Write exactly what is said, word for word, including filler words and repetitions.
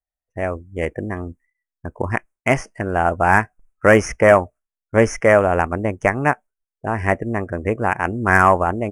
theo về tính năng của hát ét lờ và Grayscale. Grayscale là làm ảnh đen trắng đó. Đó, hai tính năng cần thiết là ảnh màu và ảnh đen